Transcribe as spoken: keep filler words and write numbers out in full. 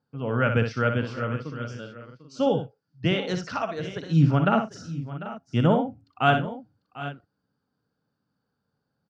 It was rubbish, rubbish, rubbish. So there is caveats to even that, you know, and and